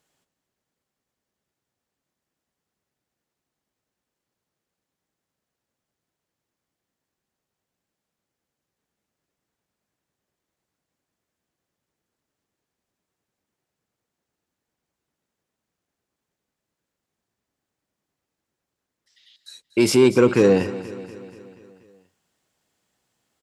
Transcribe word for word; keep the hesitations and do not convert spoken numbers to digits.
Y sí, creo que